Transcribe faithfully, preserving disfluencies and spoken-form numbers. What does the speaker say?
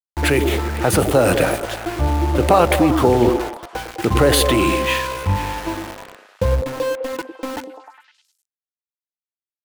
trick has a third act, the part we call the prestige.